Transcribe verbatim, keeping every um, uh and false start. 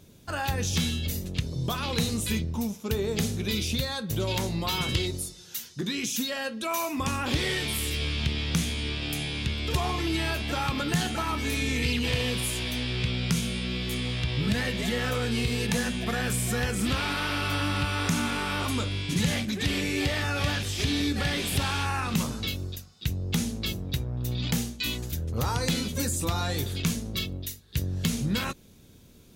Balím si kufry, když je doma hic, když je doma hic, to mě tam nebaví nic. Nedělní deprese znám, někdy je lepší bej sám. Life is life.